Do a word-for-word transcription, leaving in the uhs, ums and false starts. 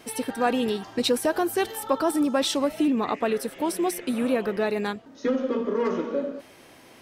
стихотворений. Начался концерт с показа небольшого фильма о полете в космос Юрия Гагарина. Все, что прожито